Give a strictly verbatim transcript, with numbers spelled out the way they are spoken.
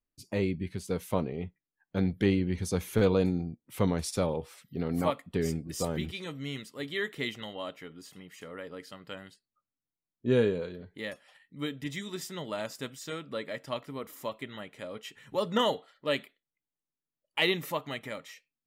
A, because they're funny, and B, because I fill in for myself, you know, not Fuck, doing design. Speaking of memes, like, you're an occasional watcher of the Smeef show, right? Like, sometimes? Yeah, yeah, yeah. Yeah. But did you listen to last episode? Like, I talked about fucking my couch. Well, no! Like, I didn't fuck my couch.